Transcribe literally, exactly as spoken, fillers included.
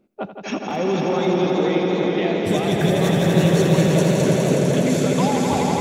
I was going to drink. Yeah.